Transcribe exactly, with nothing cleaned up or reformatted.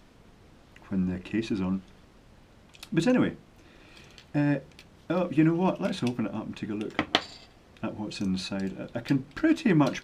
when the case is on. But anyway, uh, oh, you know what? Let's open it up and take a look at what's inside. I can pretty much